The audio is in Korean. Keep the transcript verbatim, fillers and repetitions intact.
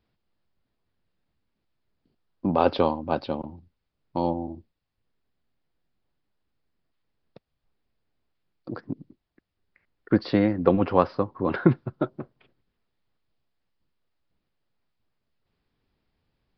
맞아, 맞아. 어, 그- 그렇지. 너무 좋았어, 그거는.